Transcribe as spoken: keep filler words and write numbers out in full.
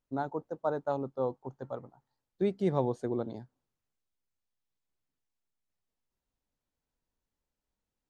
না করতে পারে তাহলে তো করতে পারবে না। তুই কি ভাবো সেগুলো নিয়ে?